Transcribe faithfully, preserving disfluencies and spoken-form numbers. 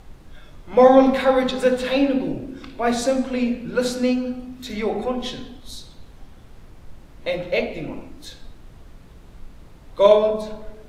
Moral courage is attainable by simply listening to your conscience and acting on it. God